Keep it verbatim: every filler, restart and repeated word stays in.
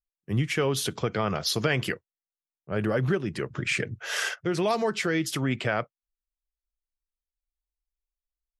and you chose to click on us. So thank you. I do. I really do appreciate it. There's a lot more trades to recap.